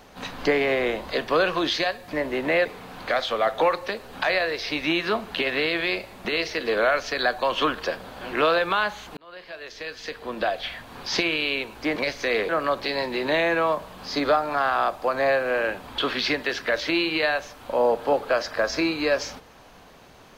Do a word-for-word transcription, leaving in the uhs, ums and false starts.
que el Poder Judicial, en enero, caso la Corte, haya decidido que debe de celebrarse la consulta. Lo demás no deja de ser secundario. Si tienen este o no tienen dinero, si van a poner suficientes casillas o pocas casillas.